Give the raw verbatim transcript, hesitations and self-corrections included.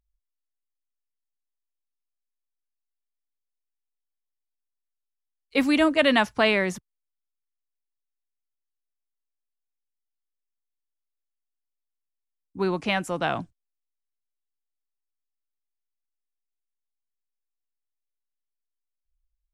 If we don't get enough players, we will cancel, though.